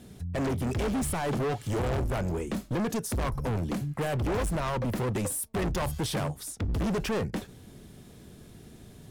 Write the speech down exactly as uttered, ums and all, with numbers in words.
and making every sidewalk your runway. Limited stock only. Grab yours now before they sprint off the shelves. Be the trend.